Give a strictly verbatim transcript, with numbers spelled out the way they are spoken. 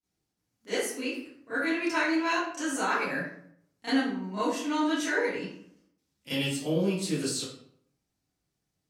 This week, we're going to be talking about desire and emotional maturity. And it's only to the